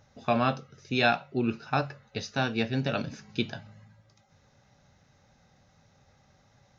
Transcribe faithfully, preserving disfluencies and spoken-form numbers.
Muhammad Zia-ul-Haq está adyacente a la mezquita.